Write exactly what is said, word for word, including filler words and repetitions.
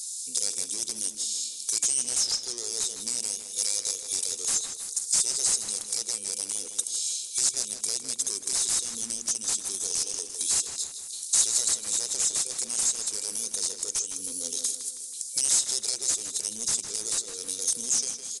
Dragim ljudima, koji čine našu školu ozom mira, rada i radosti. Svjedostan je program vjeronauk, izborni predmet koji upisuju samo oni učenici koji ga žele upisati. Svjestan je zato što svaki naš sat vjeronauka započinjemo molitvom. Meni su to dragocjeni trenuci blagoslova i nadahnuća